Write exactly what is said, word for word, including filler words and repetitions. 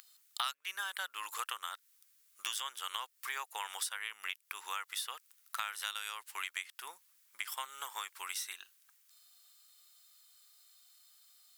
আগদিনা এটা দুৰ্ঘটনাত দুজন জনপ্ৰিয় কৰ্মচাৰীৰ মৃত্যু হোৱাৰ পিছত কাৰ্যালয়ৰ পৰিৱেশটো বিষণ্ণ হৈ পৰিছিল।